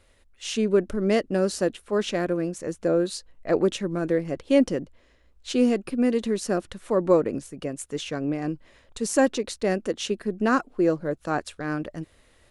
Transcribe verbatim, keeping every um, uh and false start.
She would permit no such foreshadowings as those at which her mother had hinted. She had committed herself to forebodings against this young man to such extent that she could not wheel her thoughts round and